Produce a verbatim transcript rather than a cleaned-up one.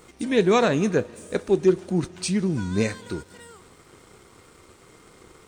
E melhor ainda é poder curtir um neto.